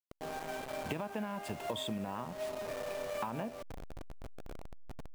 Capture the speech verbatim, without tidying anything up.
devatenáct set osmnáct aneb